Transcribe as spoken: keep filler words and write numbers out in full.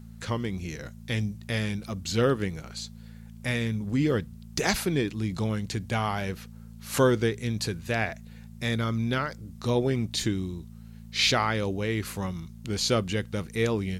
coming here and, and observing us. And we are definitely going to dive further into that. And I'm not going to shy away from the subject of aliens